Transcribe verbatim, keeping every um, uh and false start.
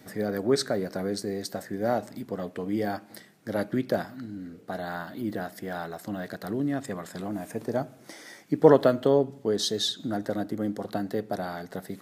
ciudad de Huesca y a través de esta ciudad y por autovía gratuita para ir hacia la zona de Cataluña, hacia Barcelona, etcétera. Y por lo tanto, pues es una alternativa importante para el tráfico